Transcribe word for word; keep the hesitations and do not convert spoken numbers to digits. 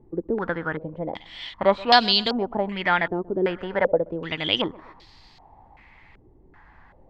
கொடுத்து உதவி வருகின்றனர். ரஷ்யா மீண்டும் யுக்ரைன் மீதான தாக்குதலை தீவிரப்படுத்தியுள்ள நிலையில்